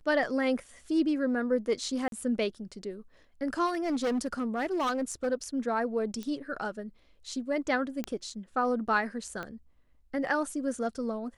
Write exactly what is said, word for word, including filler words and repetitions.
But at length Phoebe remembered that she had some baking to do, and calling on Jim to come right along and split up some dry wood to heat her oven, she went down to the kitchen, followed by her son, and Elsie was left alone with